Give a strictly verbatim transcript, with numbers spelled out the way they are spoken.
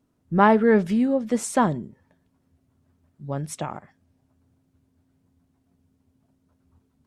My review of The Sun, one star.